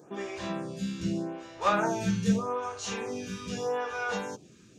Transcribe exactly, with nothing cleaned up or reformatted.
Why don't you ever